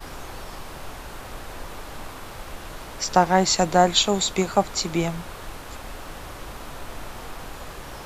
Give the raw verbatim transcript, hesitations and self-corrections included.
старайся дальше успехов тебе